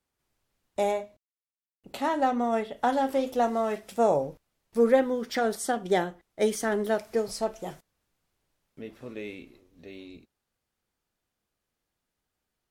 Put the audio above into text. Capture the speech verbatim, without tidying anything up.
E Calamoir alaveg la moir dvo, vorremmo ciò sabbia e san lotto sabbia. Mi pulli di